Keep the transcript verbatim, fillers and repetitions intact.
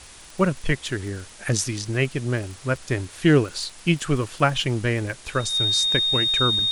What a picture here, as these naked men leapt in, fearless, each with a flashing bayonet thrust in his thick white turban.